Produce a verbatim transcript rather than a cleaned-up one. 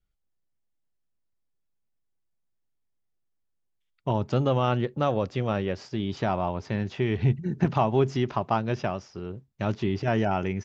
哦，真的吗？也那我今晚也试一下吧。我先去跑步机跑半个小时，然后举一下哑铃。